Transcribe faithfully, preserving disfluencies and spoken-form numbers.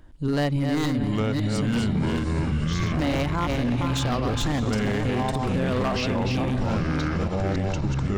Let him in, let him in. May happen he shall attend the their loving